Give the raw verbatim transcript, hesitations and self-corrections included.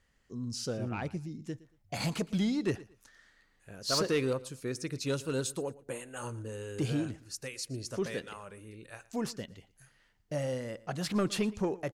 hmm. rækkevidde, at han kan blive det. Ja, der var så, dækket op til fest. Det kan de også få lavet et stort banner med det hele. Statsministerbanner og det hele. Ja. Fuldstændig. Uh, og der skal man jo tænke på, at